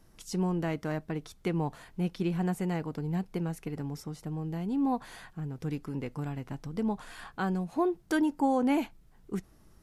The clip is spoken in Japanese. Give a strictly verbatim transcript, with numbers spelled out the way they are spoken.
基地問題とはやっぱり切っても、ね、切り離せないことになってますけれども、そうした問題にもあの取り組んでこられたと。でもあの本当にこうね